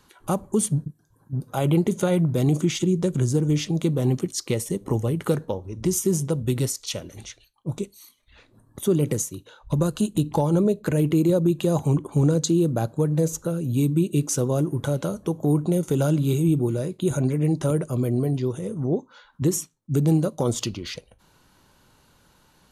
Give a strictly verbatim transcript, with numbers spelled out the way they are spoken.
आप उस identified beneficiary तक रिजर्वेशन के बेनिफिट्स कैसे प्रोवाइड कर पाओगे? This is the biggest challenge. Okay, so let us सी। और बाकी इकोनॉमिक क्राइटेरिया भी क्या हो, होना चाहिए बैकवर्डनेस का, ये भी एक सवाल उठा था। तो कोर्ट ने फिलहाल यही भी बोला है कि हंड्रेड एंड थर्ड अमेंडमेंट जो है वो this with in the constitution है।